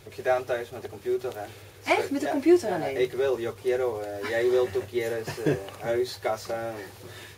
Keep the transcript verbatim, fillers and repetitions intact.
Heb je gedaan thuis met de computer, hè? Echt? Met de ja. computer alleen? Ja, ik wil, yo quiero, uh, jij wilt, tú quieres, uh, huis, casa.